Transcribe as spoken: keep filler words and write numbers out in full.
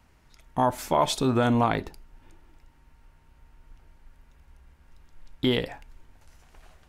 are faster than light. Yeah.